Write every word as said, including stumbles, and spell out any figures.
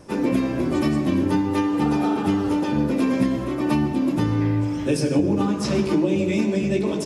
They said, all I take away near me, they got a